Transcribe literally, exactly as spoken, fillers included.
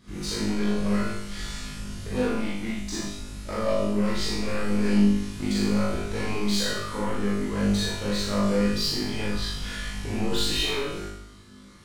So we will learn. And then we beat the uh, racing there, and then we did another thing. We started recording, and we went to a place called Vegas Studios in Worcestershire.